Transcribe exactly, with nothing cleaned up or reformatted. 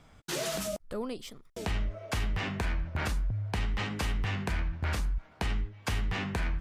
Donation.